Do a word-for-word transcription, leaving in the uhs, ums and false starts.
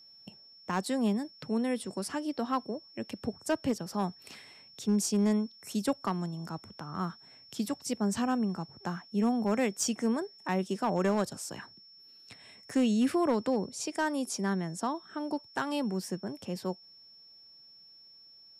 나중에는 돈을 주고 사기도 하고 이렇게 복잡해져서 김 씨는 귀족 가문인가 보다, 귀족 집안 사람인가 보다 이런 거를 지금은 알기가 어려워졌어요. 그 이후로도 시간이 지나면서 한국 땅의 모습은 계속